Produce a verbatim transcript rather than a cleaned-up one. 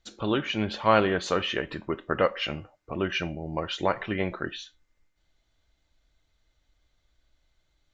As pollution is highly associated with production, pollution will most likely increase.